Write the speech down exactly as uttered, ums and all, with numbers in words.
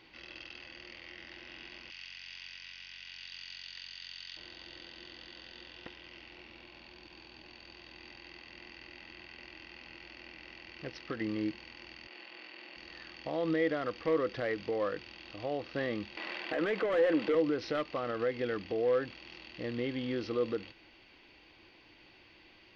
That's pretty neat. All made on a prototype board, the whole thing. I may go ahead and build this up on a regular board and maybe use a little bit